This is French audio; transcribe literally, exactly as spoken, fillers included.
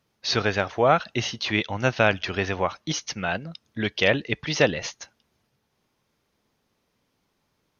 Ce réservoir est situé en aval du réservoir Eastman, lequel est plus à l'est.